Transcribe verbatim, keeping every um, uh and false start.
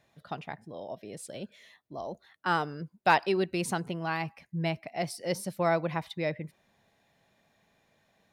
contract law, obviously, lol. Um, but it would be something like Mecca, a, a Sephora would have to be open